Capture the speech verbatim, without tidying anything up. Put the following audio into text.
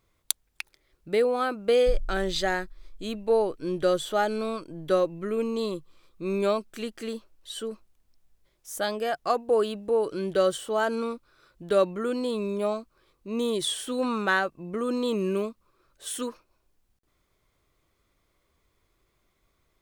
Bewambe anja ibo ndoswanu dobluni nyon klikli su. Sange obo ibo ndoswanu dobluni nyon ni su ma bluni nu su.